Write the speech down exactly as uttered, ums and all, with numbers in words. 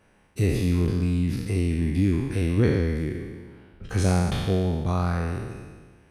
if you would leave a review, a written review, because I'm all by